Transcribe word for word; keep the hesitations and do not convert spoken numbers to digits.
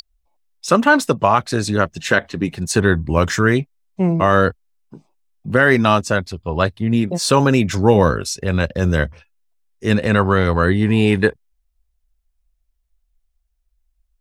sometimes the boxes you have to check to be considered luxury mm. are very nonsensical. Like you need yeah. so many drawers in a, in there, in, in a room, or you need